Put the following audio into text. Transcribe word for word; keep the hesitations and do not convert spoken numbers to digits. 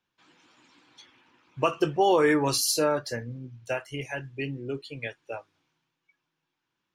But the boy was certain that he had been looking at them.